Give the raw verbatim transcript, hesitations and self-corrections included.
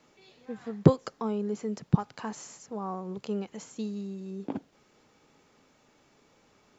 with a book or you listen to podcasts while looking at the sea